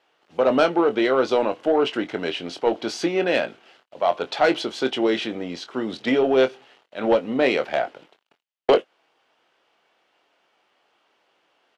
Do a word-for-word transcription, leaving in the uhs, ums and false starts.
But a member of the Arizona Forestry Commission spoke to C N N about the types of situation these crews deal with and what may have happened.